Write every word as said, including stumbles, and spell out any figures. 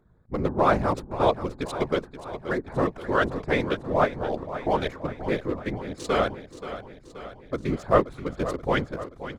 When the Rye House plot was discovered, great hopes were entertained at Whitehall. Cornish would appear to have been concerned, but these hopes were disappointed.